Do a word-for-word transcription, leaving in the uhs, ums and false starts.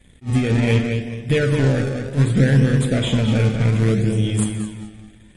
D N A. Therefore, there's very rare expression of mitochondrial disease.